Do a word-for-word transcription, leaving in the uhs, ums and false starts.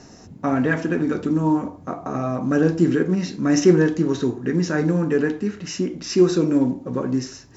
Ah, then after that we got to know uh, uh, my relative. That means my same relative also. That means I know the relative, she she also know about this